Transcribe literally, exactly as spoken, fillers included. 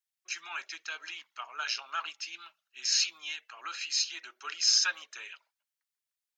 Le document est établi par l'agent maritime et signé par l'officier de police sanitaire.